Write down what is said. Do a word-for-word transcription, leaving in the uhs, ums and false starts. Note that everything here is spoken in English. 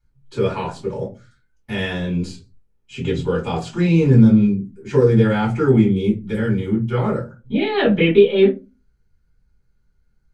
to the hospital, and she gives birth off screen. And then shortly thereafter, we meet their new daughter. Yeah, baby Abe.